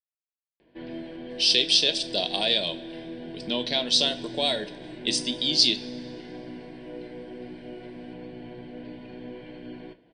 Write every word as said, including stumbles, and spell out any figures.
Shapeshift dot i o. With no account or sign up required, it's the easiest